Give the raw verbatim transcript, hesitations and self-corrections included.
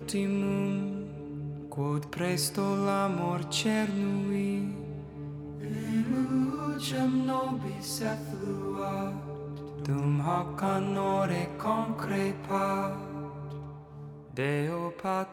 Ultimum, quod presto l'amor cernui, elucem nobis effluat, dum hoc honore concrepat, Deo Pater.